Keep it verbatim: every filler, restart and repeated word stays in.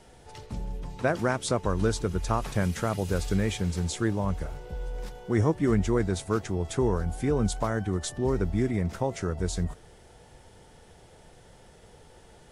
That wraps up our list of the top ten travel destinations in Sri Lanka. We hope you enjoyed this virtual tour and feel inspired to explore the beauty and culture of this incredible